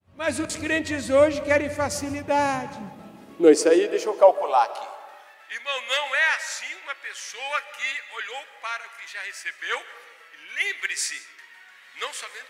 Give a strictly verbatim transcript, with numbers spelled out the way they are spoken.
Mas os crentes hoje querem facilidade. Não, isso aí deixa eu calcular aqui. Irmão, não é assim uma pessoa que olhou para o que já recebeu. Lembre-se, não somente